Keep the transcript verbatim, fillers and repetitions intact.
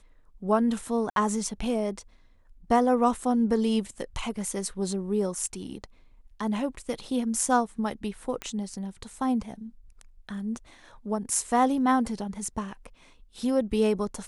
Wonderful as it appeared, Bellerophon believed that Pegasus was a real steed, and hoped that he himself might be fortunate enough to find him, and, once fairly mounted on his back, he would be able to